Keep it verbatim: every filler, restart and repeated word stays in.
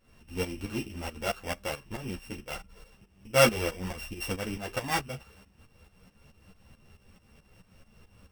Венгрии иногда хватает, но не всегда. Далее у нас есть аварийная команда.